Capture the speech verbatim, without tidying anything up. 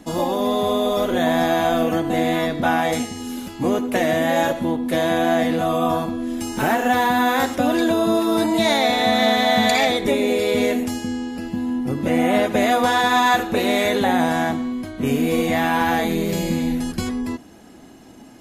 Orel rebebay muter pukai lo para tulunnya dir bebe war pela biai